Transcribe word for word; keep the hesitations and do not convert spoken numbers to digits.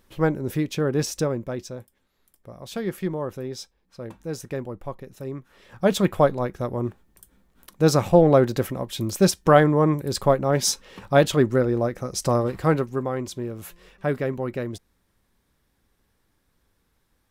implement in the future. It is still in beta, but I'll show you a few more of these. So there's the Game Boy Pocket theme. I actually quite like that one. There's a whole load of different options. This brown one is quite nice. I actually really like that style. It kind of reminds me of how Game Boy games